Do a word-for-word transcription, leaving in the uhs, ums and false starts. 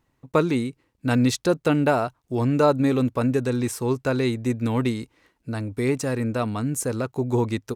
ಕಪ್ಪಲ್ಲಿ ನನ್ನಿಷ್ಟದ್ ತಂಡ ಒಂದಾದ್ಮೇಲೊಂದ್ ಪಂದ್ಯದಲ್ಲಿ ಸೋಲ್ತಲೇ ಇದ್ದಿದ್ ನೋಡಿ ನಂಗ್ ಬೇಜಾರಿಂದ ಮನ್ಸೆಲ್ಲ ಕುಗ್ಗ್ಹೋಗಿತ್ತು.